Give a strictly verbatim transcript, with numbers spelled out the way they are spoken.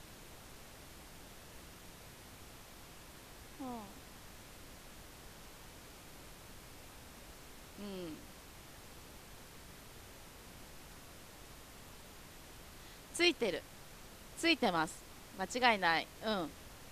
うん。ついてる。ついてます。間違いない。うん。